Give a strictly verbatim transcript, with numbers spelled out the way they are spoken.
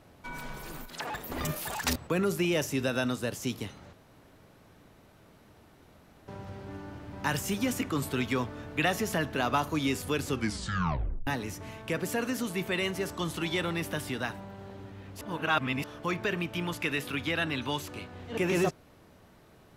Buenos días, ciudadanos de Arcilla. Arcilla se construyó gracias al trabajo y esfuerzo de ciudadanos que, a pesar de sus diferencias, construyeron esta ciudad. Hoy permitimos que destruyeran el bosque, que des